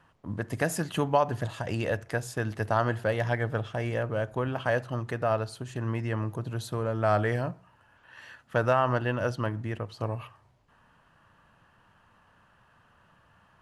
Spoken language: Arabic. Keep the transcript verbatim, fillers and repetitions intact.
بتكسل تشوف بعض في الحقيقة، تكسل تتعامل في أي حاجة في الحقيقة، بقى كل حياتهم كده على السوشيال ميديا من كتر السهولة اللي عليها. فده عمل لنا أزمة كبيرة بصراحة.